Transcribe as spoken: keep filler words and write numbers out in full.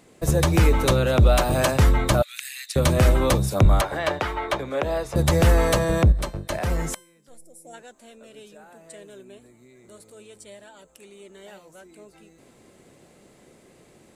सकी तो रबा है, अब जो है वो समा है, तुम रह सके। दोस्तों स्वागत है मेरे यूट्यूब चैनल में। दोस्तों ये चेहरा आपके लिए नया होगा क्योंकि